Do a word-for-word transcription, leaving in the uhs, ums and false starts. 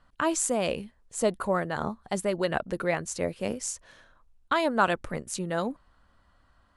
"I say," said Coronel as they went up the grand staircase, "I am not a prince, you know."